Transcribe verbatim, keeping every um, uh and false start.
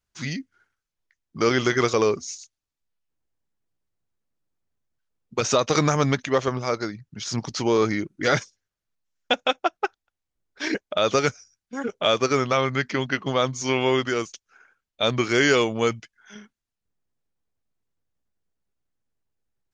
في الراجل ده كده خلاص. بس اعتقد ان احمد مكي بيعرف يعمل الحركه دي، مش لازم يكون سوبر هيرو يعني. اعتقد اعتقد ان احمد مكي ممكن يكون عنده سوبر باور دي اصلا، عنده غية ومودي.